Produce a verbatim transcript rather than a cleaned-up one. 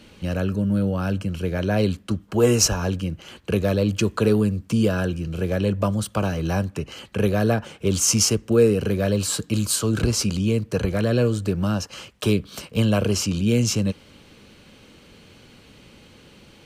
algo nuevo a alguien, regala el tú puedes a alguien, regala el yo creo en ti a alguien, regala el vamos para adelante, regala el sí se puede, regala el, el soy resiliente, regálale a los demás que en la resiliencia, en el